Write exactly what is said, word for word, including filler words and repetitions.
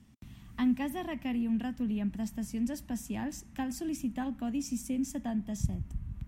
En cas de requerir un ratolí amb prestacions especials, cal sol·licitar el codi sis-cents setanta-set.